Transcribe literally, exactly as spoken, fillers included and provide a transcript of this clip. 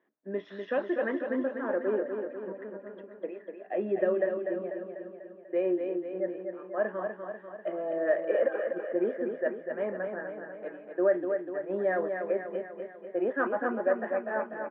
مش شرط كمان تكون بس عربية، ممكن ممكن تشوفي تاريخ أي دولة في الدنيا إزاي الدنيا بتعمرها. آآ اقرا في التاريخ الز زمان مثلًا الدول الإسلامية والحاجات دي، التاريخ عامةً بجد حاجة